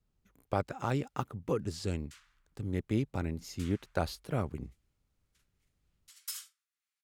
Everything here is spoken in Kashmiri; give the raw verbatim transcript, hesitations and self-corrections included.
پتہٕ آیہِ اکھ بٔڈ زٔنۍ تہٕ مے پییہِ پنٕنۍ سیٖٹ تَس تراوٕنۍ۔